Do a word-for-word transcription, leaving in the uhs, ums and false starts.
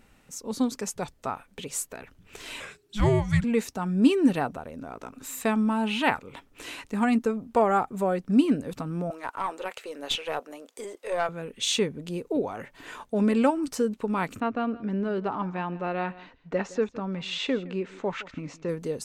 och som ska stötta brister. Jag vill lyfta min räddare i nöden, Femarell. Det har inte bara varit min utan många andra kvinnors räddning i över tjugo år. Och med lång tid på marknaden, med nöjda användare, dessutom med tjugo forskningsstudier,